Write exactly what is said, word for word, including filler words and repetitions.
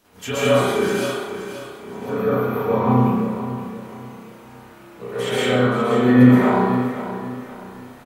Justice for the wrong.